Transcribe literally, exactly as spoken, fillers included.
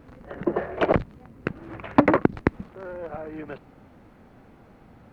Uh, how you, Mister